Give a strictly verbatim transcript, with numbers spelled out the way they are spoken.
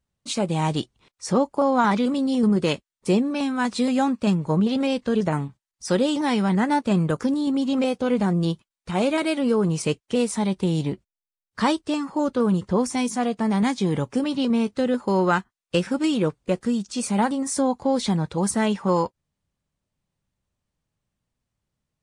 車であり、装甲はアルミニウムで、前面は じゅうよんてんごミリメートル 弾、それ以外は ななてんろくにミリメートル 弾に耐えられるように設計されている。回転砲塔に搭載された ななじゅうろくミリメートル 砲は エフブイろっぴゃくいち サラディン装甲車の搭載砲。